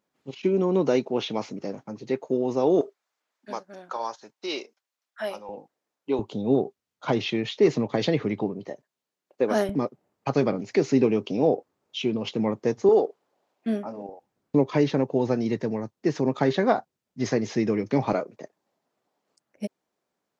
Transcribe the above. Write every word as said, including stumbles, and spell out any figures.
収納の代行しますみたいな感じで口座を、まあ、うんうん、使わせて、はい、あの料金を回収してその会社に振り込むみたいな。例えば、はい、まあ、例えばなんですけど、水道料金を収納してもらったやつを、うん、あのその会社の口座に入れてもらって、その会社が実際に水道料金を払うみたいな。